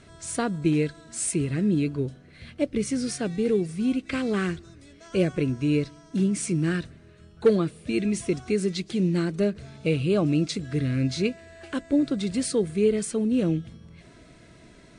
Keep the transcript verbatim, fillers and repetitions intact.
Saber ser amigo. É preciso saber ouvir e calar. É aprender e ensinar com a firme certeza de que nada é realmente grande a ponto de dissolver essa união.